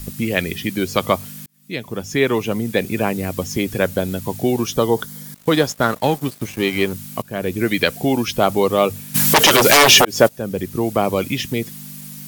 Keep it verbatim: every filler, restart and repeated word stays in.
a pihenés időszaka. Ilyenkor a szélrózsa minden irányába szétrebbennek a kórustagok, hogy aztán augusztus végén akár egy rövidebb kórustáborral, vagy csak az első szeptemberi próbával ismét